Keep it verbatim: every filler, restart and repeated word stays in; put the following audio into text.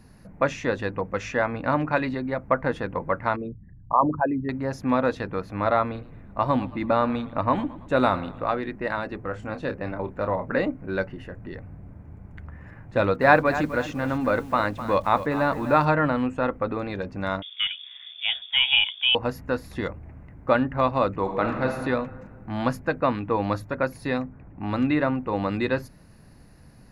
પશ્ય છે તો પશ્યામી, અહમ ખાલી જગ્યા પઠ છે તો પઠામી, અહમ ખાલી જગ્યા સ્મર છે તો સ્મરામી, અહમ પીબામી, અહમ ચલામી. તો આવી રીતે આ જે પ્રશ્ન છે તેના ઉત્તરો આપણે લખી શકીએ. ચાલો ત્યાર પછી પ્રશ્ન નંબર પાંચ બ, આપેલા ઉદાહરણ અનુસાર પદોની રચના. હસ્તસ્ય, કંઠઃ તો કંઠસ્ય, મસ્તકમ તો મસ્તકસ્ય, મંદિરમ તો મંદિરસ્ય,